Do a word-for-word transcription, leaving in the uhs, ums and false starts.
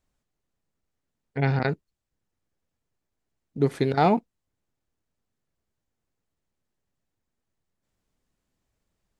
Aham. Do final?